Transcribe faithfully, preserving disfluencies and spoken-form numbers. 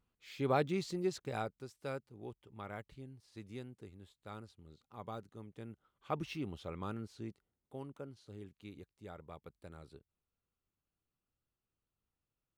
شیواجی سٕنٛدِس قیادتس تحت ووٚتھ مراٹھاہن سِدھین تہٕ ہندوستانس منٛز آباد گٲمٕتین حبشی مُسلمانن سۭتۍ کونکن سٲحِل کہِ اختیار باپتھ تناضہٕ۔